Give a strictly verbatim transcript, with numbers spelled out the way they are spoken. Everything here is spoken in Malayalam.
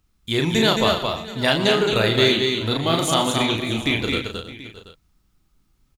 എന്തിനാപ്പാ ഞങ്ങളുടെ ഡ്രൈവേയിൽ നിർമ്മാണ സാമഗ്രികൾ കൂട്ടിയിട്ടത്?